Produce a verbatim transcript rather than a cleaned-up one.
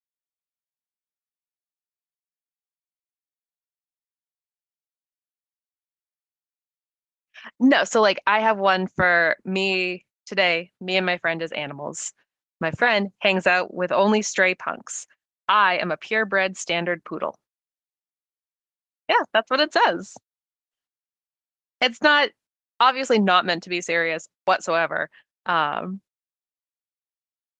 No, so like I have one for me today. Me and my friend as animals. My friend hangs out with only stray punks. I am a purebred standard poodle. Yeah, that's what it says. It's not obviously not meant to be serious whatsoever. Um,